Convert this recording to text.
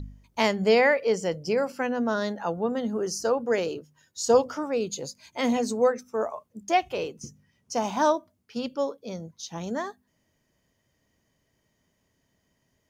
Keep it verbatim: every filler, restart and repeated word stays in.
And there is a dear friend of mine, a woman who is so brave, so courageous, and has worked for decades to help people in China.